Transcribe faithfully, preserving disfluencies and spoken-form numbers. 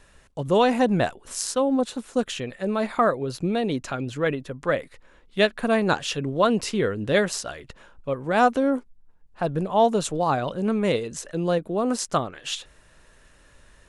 Although I had met with so much affliction, and my heart was many times ready to break, yet could I not shed one tear in their sight, but rather had been all this while in amaze, and like one astonished.